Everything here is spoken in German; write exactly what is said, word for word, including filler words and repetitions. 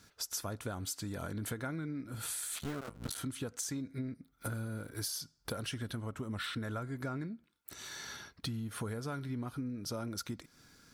das zweitwärmste Jahr. In den vergangenen vier bis fünf Jahrzehnten äh, ist der Anstieg der Temperatur immer schneller gegangen. Die Vorhersagen, die die machen, sagen, es geht